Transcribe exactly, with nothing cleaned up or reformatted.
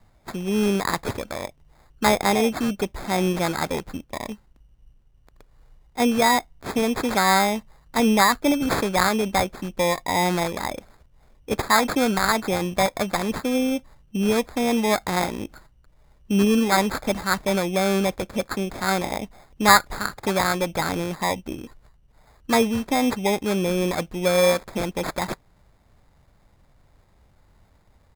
dream extrovert. My energy depends on other people. And yet, chances are, I'm not going to be surrounded by people all my life. It's hard to imagine that eventually, your plan will end. Noon lunch could happen alone at the kitchen counter, not packed around a dining hall booth. My weekends won't remain a blur of campus destiny.